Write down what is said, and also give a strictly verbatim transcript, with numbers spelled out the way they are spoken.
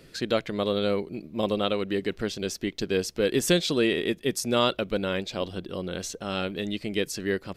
See, Doctor Maldonado, Maldonado would be a good person to speak to this, but essentially it, it's not a benign childhood illness, um, and you can get severe complications